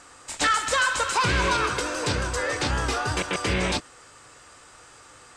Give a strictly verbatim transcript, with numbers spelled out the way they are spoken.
I've got the power.